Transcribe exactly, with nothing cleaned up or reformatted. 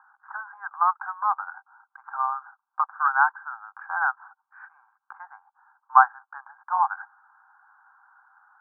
Says he had loved her mother, because, but for an accident of chance, she, Kitty, might have been his daughter.